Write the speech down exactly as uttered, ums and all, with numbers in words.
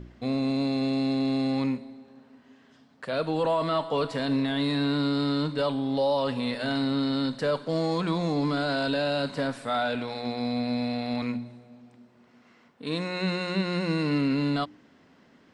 كبر مقتا عند الله أن تقولوا ما لا تفعلون إن